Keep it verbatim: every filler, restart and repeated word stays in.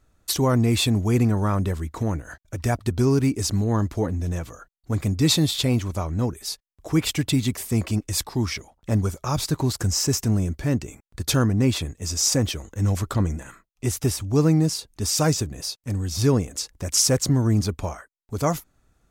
To our nation waiting around every corner, adaptability is more important than ever. When conditions change without notice, quick strategic thinking is crucial. And with obstacles consistently impending, determination is essential in overcoming them. It's this willingness, decisiveness, and resilience that sets Marines apart. With our